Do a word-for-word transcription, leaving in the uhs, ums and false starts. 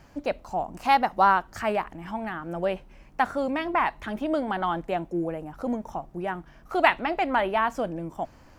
เก็บของแค่แบบว่าขยะในห้องน้ำนะเว้ยแต่คือแม่งแบบทั้งที่มึงมานอนเตียงกูอะไรเงี้ยคือมึงขอกูยังคือแบบแม่งเป็นมารยาทส่วนหนึ่งของ